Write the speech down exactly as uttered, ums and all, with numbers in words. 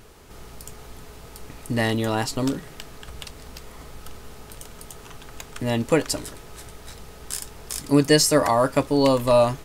then your last number, and then put it somewhere. With this, there are a couple of uh,